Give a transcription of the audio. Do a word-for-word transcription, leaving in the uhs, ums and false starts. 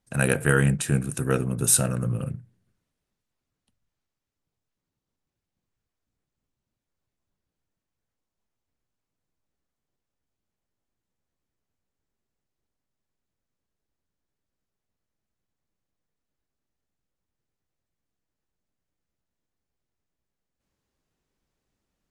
and I got very in tune with the rhythm of the sun and the moon.